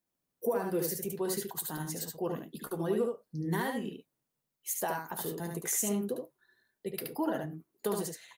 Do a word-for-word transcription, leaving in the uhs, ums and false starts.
cuando este tipo de circunstancias ocurren. Y como digo, nadie está absolutamente exento de que ocurran. Entonces,